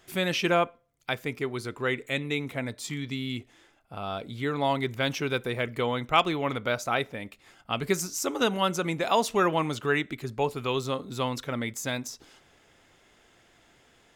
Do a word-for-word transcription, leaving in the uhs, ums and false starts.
Finish it up. I think it was a great ending kind of to the uh, year-long adventure that they had going. Probably one of the best, I think, uh, because some of the ones, I mean, the Elsewhere one was great because both of those zones kind of made sense.